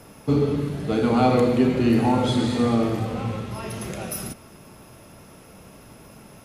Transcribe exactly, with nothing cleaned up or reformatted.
They know how to get the harnesses uh,